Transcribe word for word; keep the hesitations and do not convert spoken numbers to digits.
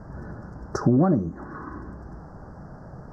twenty.